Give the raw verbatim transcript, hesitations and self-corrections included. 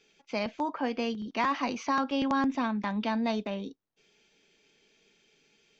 姐夫佢哋而家喺筲箕灣站等緊你哋